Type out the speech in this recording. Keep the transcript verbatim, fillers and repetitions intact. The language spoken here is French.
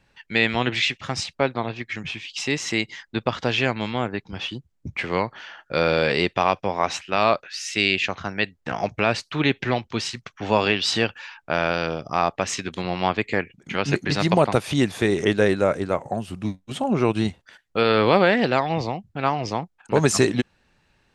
Mais mon objectif principal dans la vie que je me suis fixé, c'est de partager un moment avec ma fille, tu vois. Euh, et par rapport à cela, c'est, je suis en train de mettre en place tous les plans possibles pour pouvoir réussir euh, à passer de bons moments avec elle. Tu vois, c'est Mais, le mais plus dis-moi, important. ta fille, elle fait, elle a, elle a, elle a onze ou douze ans aujourd'hui. Euh, ouais, ouais, elle a onze ans. Elle a onze ans Ouais, mais c'est maintenant.